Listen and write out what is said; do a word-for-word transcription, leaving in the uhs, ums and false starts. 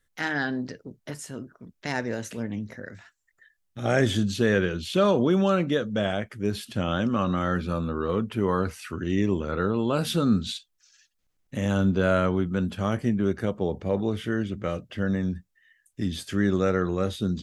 And it's a fabulous learning curve. I should say it is. So we want to get back this time on Ours on the Road to our three-letter lessons. And uh, we've been talking to a couple of publishers about turning these three-letter lessons